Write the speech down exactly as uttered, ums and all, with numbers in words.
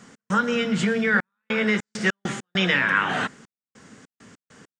Honey in junior high and is still funny now.